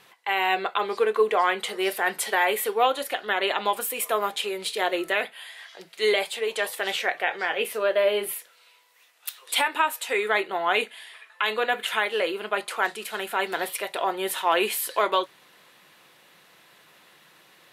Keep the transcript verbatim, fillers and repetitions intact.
Um, and we're going to go down to the event today. So we're all just getting ready. I'm obviously still not changed yet either. I'm literally just finished getting ready. So it is ten past two right now. I'm going to try to leave in about twenty to twenty-five minutes to get to Anya's house. Or well...